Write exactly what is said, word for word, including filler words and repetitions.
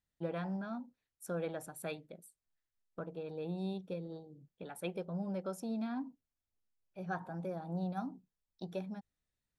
explorando sobre los aceites, porque leí que el, que el aceite común de cocina es bastante dañino y que es mejor